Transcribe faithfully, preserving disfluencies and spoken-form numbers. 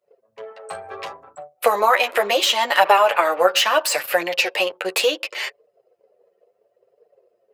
For more information about our workshops or Furniture Paint Boutique,